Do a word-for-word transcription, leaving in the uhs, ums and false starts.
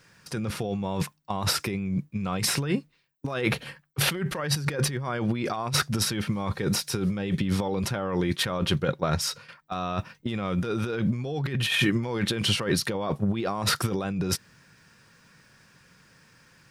in the form of asking nicely. Like, food prices get too high, we ask the supermarkets to maybe voluntarily charge a bit less. Uh, you know, the, the mortgage mortgage interest rates go up, we ask the lenders